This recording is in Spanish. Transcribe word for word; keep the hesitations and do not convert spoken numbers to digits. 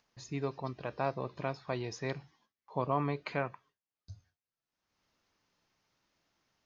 Ha sido contratado tras fallecer Jerome Kern.